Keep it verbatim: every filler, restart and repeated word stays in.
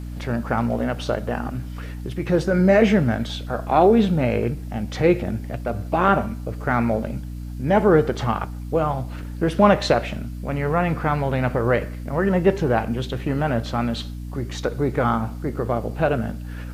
turn crown molding upside down, is because the measurements are always made and taken at the bottom of crown molding, never at the top. Well, there's one exception, when you're running crown molding up a rake, and we're going to get to that in just a few minutes on this Greek, Greek, uh, Greek Revival pediment.